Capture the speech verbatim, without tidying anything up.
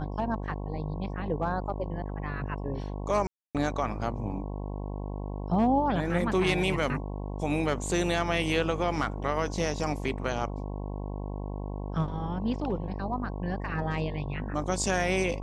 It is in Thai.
ค่อยมาผัดอะไรอย่างนี้ไหมคะ หรือว่าก็เป็นเนื้อธรรมดาผัดเลย? ก็เนื้อก่อนครับผม อ๋อ เหรใน อคะ? ในหมักตู้เยกัน็นยังไงนี่แบอะบ คะ? ผมแบบซื้อเนื้อมาเยอะ แล้วก็หมัก แล้วก็แช่ช่องฟรีซไว้ครับ อ๋อ มีสูตรไหมคะว่าหมักเนื้อกับอะไร อะไรอย่างเงี้ยค่มัะ? นก็ใช้